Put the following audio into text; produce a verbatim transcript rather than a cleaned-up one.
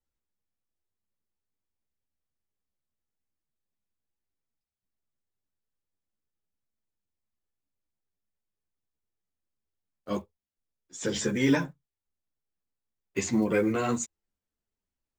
أو- سلسبيلة. اسمه رنان.